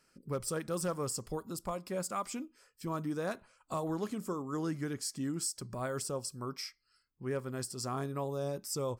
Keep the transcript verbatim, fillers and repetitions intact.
website does have a support this podcast option if you want to do that. Uh, we're looking for a really good excuse to buy ourselves merch. We have a nice design and all that. So